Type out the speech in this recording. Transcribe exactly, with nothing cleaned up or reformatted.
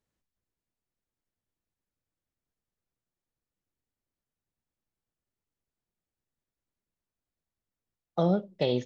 Ờ cái